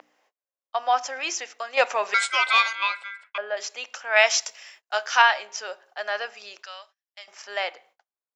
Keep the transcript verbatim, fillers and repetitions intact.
A motorist with only a provisional allegedly crashed a car into another vehicle and fled.